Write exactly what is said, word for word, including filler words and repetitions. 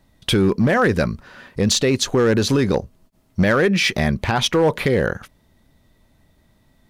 to marry them in states where it is legal. Marriage and pastoral care.